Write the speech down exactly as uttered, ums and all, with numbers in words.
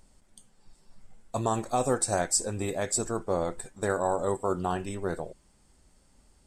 Among other texts in the Exeter Book there are over ninety riddles.